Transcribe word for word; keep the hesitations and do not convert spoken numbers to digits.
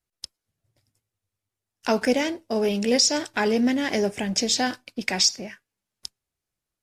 Aukeran, hobe ingelesa, alemana edo frantsesa ikastea.